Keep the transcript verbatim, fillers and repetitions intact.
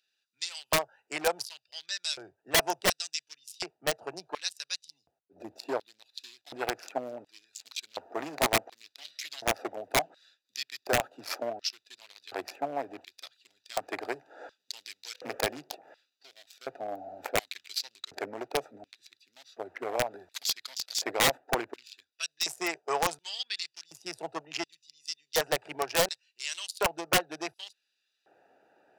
Mais en vain, et l'homme s'en prend même à eux. L'avocat d'un des policiers, maître Nicolas Sabatini. Des tirs de mortier en direction des fonctionnaires de police dans un premier temps, puis dans un second temps, des pétards qui sont jetés dans leur direction et des pétards qui ont été intégrés dans des boîtes métalliques pour en fait en faire en quelque sorte des cocktails Molotov. Donc effectivement, ça aurait pu avoir des conséquences assez graves pour les policiers. Pas de blessés, heureusement, mais les policiers sont obligés d'utiliser du gaz lacrymogène et un lanceur de balles de défense.